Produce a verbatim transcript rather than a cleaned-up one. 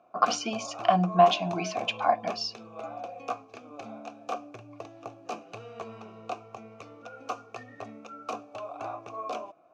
bureaucracies and matching research partners.